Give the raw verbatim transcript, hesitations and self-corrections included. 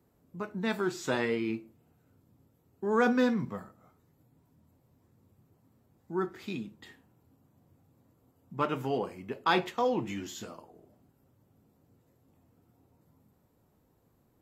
but never say, remember. Repeat, but avoid, I told you so.